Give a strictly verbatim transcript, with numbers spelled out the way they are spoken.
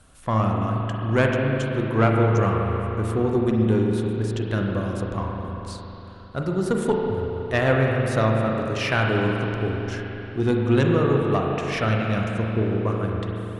Firelight reddened the gravel drive before the windows of Mister Dunbar's apartments, and there was a footman airing himself under the shadow of the porch, with a glimmer of light shining out of the hall behind him.